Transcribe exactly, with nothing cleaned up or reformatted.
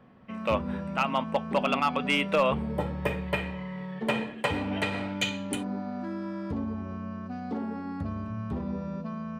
Ito, tamang pokpok lang ako dito.